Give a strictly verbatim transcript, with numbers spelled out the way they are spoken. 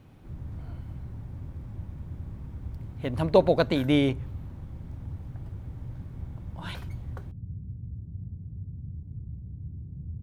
เห็นทำตัวปกติดี